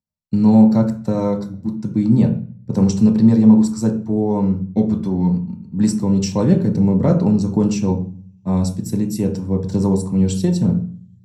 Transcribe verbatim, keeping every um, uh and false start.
Но как-то как будто бы и нет. Потому что, например, я могу сказать по опыту близкого мне человека, это мой брат, он закончил а, специалитет в Петрозаводском университете.